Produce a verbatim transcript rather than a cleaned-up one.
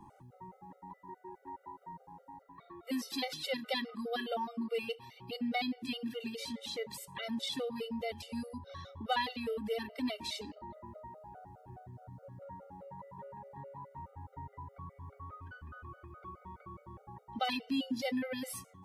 This gesture can go a long way in mending relationships and showing that you value their connection. By being generous,